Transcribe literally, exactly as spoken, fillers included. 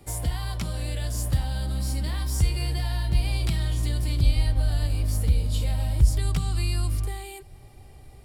С тобой расстанусь навсегда, меня ждет и небо, и встреча с любовью в тайне.